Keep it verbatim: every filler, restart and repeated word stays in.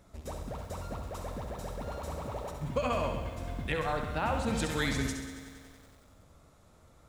Whoa! There are thousands of reasons